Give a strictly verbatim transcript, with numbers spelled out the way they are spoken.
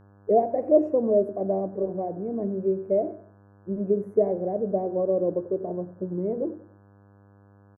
Eu até que eu chamo elas para dar uma provadinha, mas ninguém quer. Ninguém se agrada da gororoba que eu estava comendo.